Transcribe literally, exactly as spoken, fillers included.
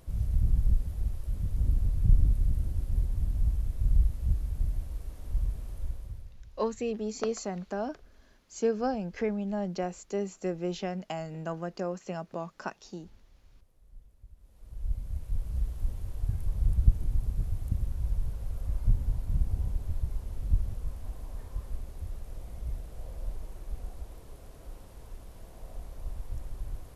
O C B C Centre, Civil and Criminal Justice Division and Novotel Singapore, Clarke Quay.